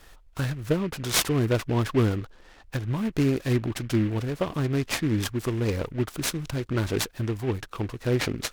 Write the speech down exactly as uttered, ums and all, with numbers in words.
I have vowed to destroy that white worm, and my being able to do whatever I may choose with the lair would facilitate matters and avoid complications.